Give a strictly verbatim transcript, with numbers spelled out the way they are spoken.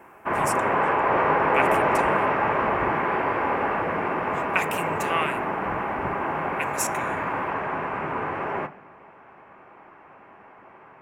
He's gone. Back in time. Back in time. I must go.